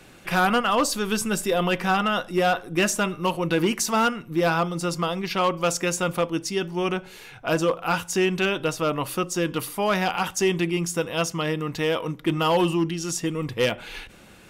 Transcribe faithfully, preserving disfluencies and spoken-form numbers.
Amerikanern aus. Wir wissen, dass die Amerikaner ja gestern noch unterwegs waren. Wir haben uns das mal angeschaut, was gestern fabriziert wurde. Also achtzehnte, das war noch vierzehnte vorher, achtzehnte ging es dann erstmal hin und her und genauso dieses Hin und Her.